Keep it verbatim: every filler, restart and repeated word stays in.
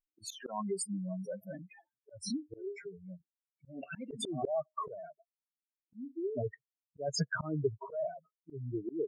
the strongest new ones, I think. That's very true, yeah. And I did a rock crab. Mm-hmm. Like, that's a kind of crab in the real